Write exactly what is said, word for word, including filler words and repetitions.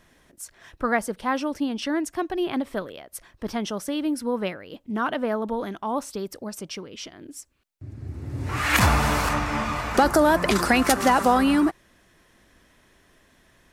Progressive Casualty Insurance Company and Affiliates. Potential savings will vary. Not available in all states or situations. Buckle up and crank up that volume